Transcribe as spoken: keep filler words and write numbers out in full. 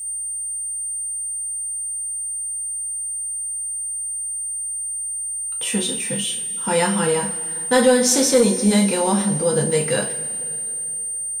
确实确实，好呀好呀，那就谢谢你今天给我很多的那个